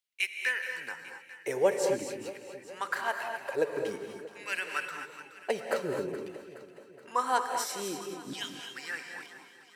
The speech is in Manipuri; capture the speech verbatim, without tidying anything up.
ꯑꯦꯛꯇꯔ ꯑꯗꯨꯅ ꯑꯦꯋꯥꯔꯗꯁꯤꯡꯒꯤ ꯃꯈꯥꯗ ꯈꯜꯂꯛꯄꯒꯤ ꯃꯔꯝ ꯑꯗꯨ ꯑꯩ ꯈꯪꯕ ꯉꯝꯗꯦ꯫ ꯃꯍꯥꯛ ꯑꯁꯤ ꯌꯥꯝꯅ ꯃꯌꯥꯏ ꯑꯣꯏ꯫